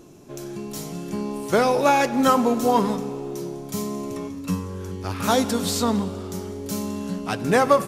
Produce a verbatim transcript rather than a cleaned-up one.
Felt like number one, the height of summer. I'd never